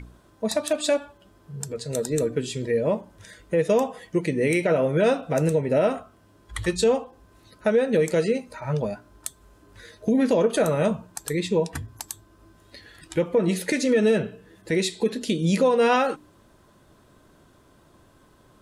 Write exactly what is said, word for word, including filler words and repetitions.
어, 샵샵샵 마찬가지 넓혀주시면 돼요. 그래서 이렇게 네 개가 나오면 맞는 겁니다. 됐죠? 하면 여기까지 다 한 거야. 고급에서 어렵지 않아요. 되게 쉬워. 몇 번 익숙해지면은 되게 쉽고, 특히 이거나